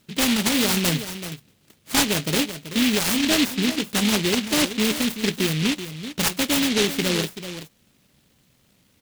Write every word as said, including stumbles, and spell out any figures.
पितामह ಯಾಂಡನ್. ಹಾಗಾದರೆ ಈ ಯಾಂಡನ್ ಸ್ಮಿತ್ ತಮ್ಮ ವೆಲ್ತ್ ಆಫ್ ನೇಷನ್ಸ್ ಕೃತಿಯನ್ನು ಪ್ರಕಟಣೆಗೊಳಿಸಿದವರು.